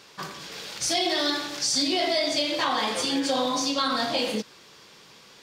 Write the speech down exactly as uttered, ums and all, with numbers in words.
所以呢，十月份先到来金钟，希望呢佩子。